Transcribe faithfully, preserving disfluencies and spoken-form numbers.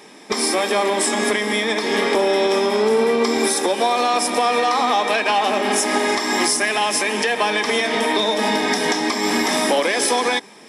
Ya los sufrimientos como las palabras se las lleva el viento, por eso